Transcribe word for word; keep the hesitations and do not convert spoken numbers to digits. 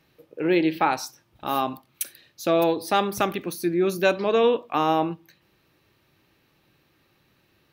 really fast. Um, so some some people still use that model. Um,